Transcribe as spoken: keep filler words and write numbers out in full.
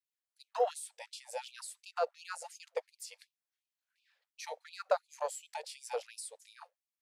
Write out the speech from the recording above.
două sute cincizeci la sută, dar durează foarte puțin. Ciocolata cu vreo o sută cincizeci la sută